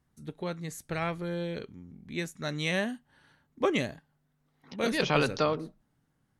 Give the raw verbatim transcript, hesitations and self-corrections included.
dokładnie sprawy jest na nie, bo nie. Bo no wiesz, ale to